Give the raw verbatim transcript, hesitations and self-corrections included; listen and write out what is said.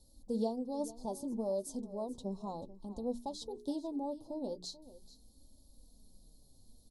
The young girl's pleasant words had warmed her heart, and the refreshment gave her more courage.